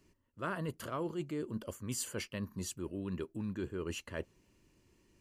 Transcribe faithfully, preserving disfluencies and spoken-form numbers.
war eine traurige und auf Missverständnis beruhende Ungehörigkeit